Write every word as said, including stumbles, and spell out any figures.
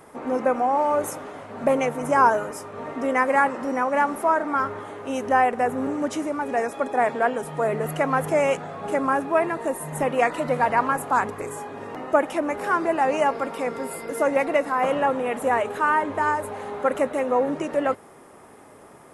Nos vemos beneficiados de una gran, de una gran forma y la verdad es muchísimas gracias por traerlo a los pueblos, que más, que, que más bueno que sería que llegara a más partes. ¿Por qué me cambia la vida? Porque pues, soy egresada de la Universidad de Caldas, porque tengo un título